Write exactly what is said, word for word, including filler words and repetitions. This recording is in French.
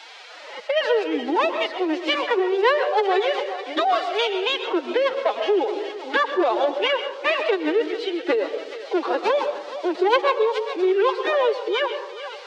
Et ce jugement, puisqu'on estime que nous minons en moyenne douze mille litres d'air par jour, de quoi remplir une camionnette utilitaire. Concrètement, on ne s'en rend pas compte, mais lorsque l'on respire,